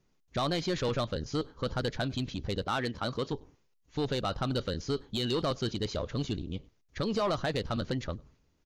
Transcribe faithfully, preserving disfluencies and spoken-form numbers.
找那些手上粉丝和他的产品匹配的达人谈合作，付费把他们的粉丝引流到自己的小程序里面，成交了还给他们分成。